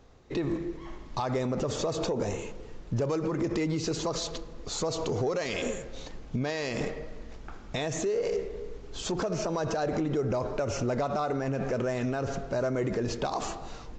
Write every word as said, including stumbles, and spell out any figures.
आ गए, मतलब स्वस्थ हो गए। जबलपुर के तेजी से स्वस्थ स्वस्थ हो रहे हैं। मैं ऐसे सुखद समाचार के लिए जो डॉक्टर्स लगातार मेहनत कर रहे हैं, नर्स, पैरामेडिकल स्टाफ,